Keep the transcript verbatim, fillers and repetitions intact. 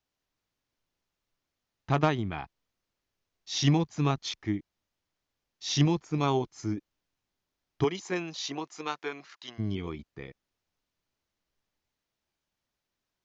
ただいま、下妻地区、下妻を津、鳥線下妻店付近において、